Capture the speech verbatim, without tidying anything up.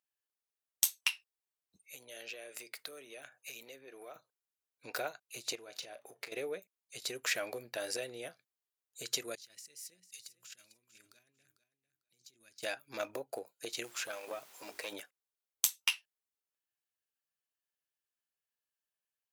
Enyanja ya Victoria eine ebirwa nka ekirwa kya Ukerewe ekirikushangwa omu Tanzania, ekirwa kya Sese ekirikushangwa omu Uganda n'ekirwa kya Maboko ekirikushangwa omu Kenya.